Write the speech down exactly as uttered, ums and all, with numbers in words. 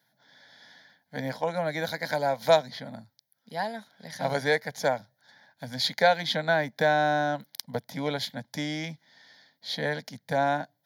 ואני יכול גם להגיד אחר כך על האהבה הראשונה. יאללה, לך. אבל זה יהיה קצר. אז נשיקה הראשונה הייתה בטיול השנתי של כיתה